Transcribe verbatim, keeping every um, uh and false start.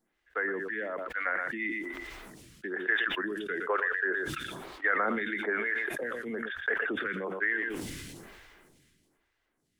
στα οποία από την αρχή οι υπηρεσίες του Υπουργείου Ιστορικών, για να είμαι ειλικρινής, έχουν εξουθενωθεί